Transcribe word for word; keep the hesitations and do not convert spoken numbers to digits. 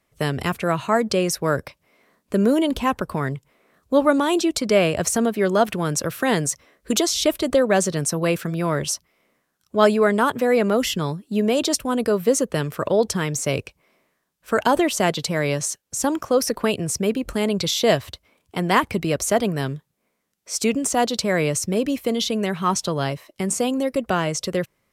them after a hard day's work. The moon in Capricorn will remind you today of some of your loved ones or friends who just shifted their residence away from yours. While you are not very emotional, you may just want to go visit them for old time's sake. For other Sagittarius, some close acquaintance may be planning to shift, and that could be upsetting them. Student Sagittarius may be finishing their hostel life and saying their goodbyes to their